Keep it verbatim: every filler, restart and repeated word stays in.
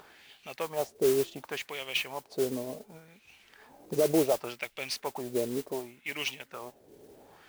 Natomiast jeśli ktoś pojawia się obcy, no zaburza to, że tak powiem, spokój w jamniku i, i różnie to